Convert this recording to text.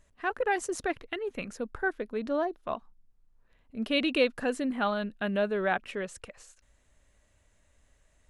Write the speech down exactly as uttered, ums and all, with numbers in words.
How could I suspect anything so perfectly delightful? And Katy gave Cousin Helen another rapturous kiss.